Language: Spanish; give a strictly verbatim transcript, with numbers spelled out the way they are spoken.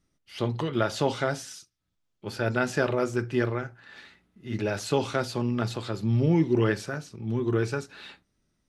Son co- las hojas, o sea, nace a ras de tierra y las hojas son unas hojas muy gruesas, muy gruesas,